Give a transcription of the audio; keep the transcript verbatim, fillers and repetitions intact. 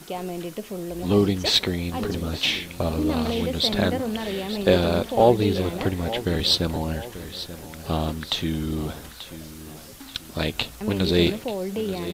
loading screen pretty much of uh, Windows ten. Uh, all these look pretty much very similar um, to like Windows eight.